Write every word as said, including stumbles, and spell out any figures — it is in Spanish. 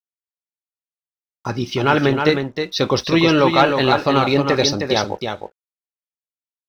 Adicionalmente, se construye un local en la zona oriente de Santiago.